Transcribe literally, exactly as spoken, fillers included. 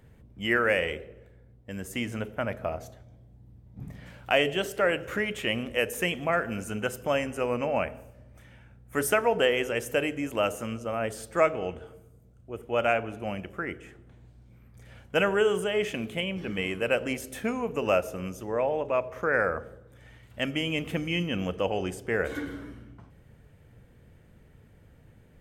Year A, in the season of Pentecost. I had just started preaching at Saint Martin's in Des Plaines, Illinois. For several days, I studied these lessons, and I struggled with what I was going to preach. Then a realization came to me that at least two of the lessons were all about prayer and being in communion with the Holy Spirit.